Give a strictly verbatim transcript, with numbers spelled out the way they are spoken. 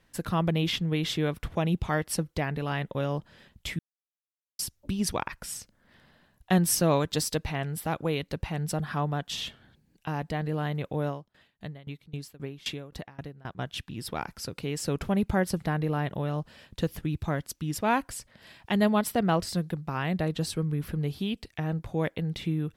It's a combination ratio of twenty parts of dandelion oil to beeswax. And so it just depends. That way it depends on how much uh, dandelion oil, and then you can use the ratio to add in that much beeswax. Okay, so twenty parts of dandelion oil to three parts beeswax. And then once they're melted and combined, I just remove from the heat and pour it into